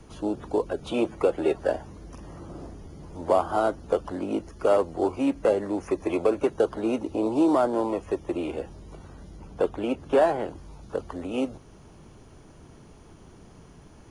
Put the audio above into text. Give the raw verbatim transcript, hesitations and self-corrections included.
मकसूद को अचीव कर लेता है, वहाँ तकलीद का वही पहलू फितरी, बल्कि तकलीद इन्हीं मानों में फितरी है। तकलीद क्या है? तकलीद